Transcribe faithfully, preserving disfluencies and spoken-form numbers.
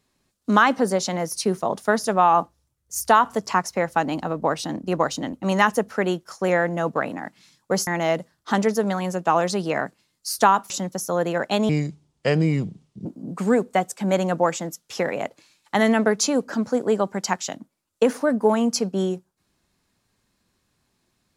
My position is twofold. First of all, stop the taxpayer funding of abortion, the abortion. I mean, that's a pretty clear no-brainer. We're spending hundreds of millions of dollars a year. Stop abortion facility or any, any group that's committing abortions, period. And then number two, complete legal protection. If we're going to be